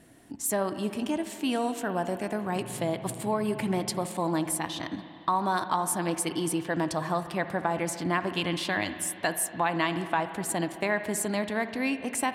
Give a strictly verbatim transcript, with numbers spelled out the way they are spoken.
So you can get a feel for whether they're the right fit before you commit to a full-length session. Alma also makes it easy for mental health care providers to navigate insurance. That's why ninety-five percent of therapists in their directory accept